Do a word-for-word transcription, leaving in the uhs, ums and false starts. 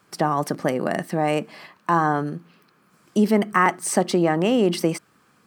doll to play with, right? Um, even at such a young age, they